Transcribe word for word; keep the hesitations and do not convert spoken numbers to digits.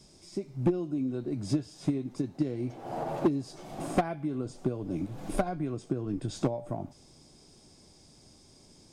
basic building that exists here today is fabulous building, fabulous building to start from.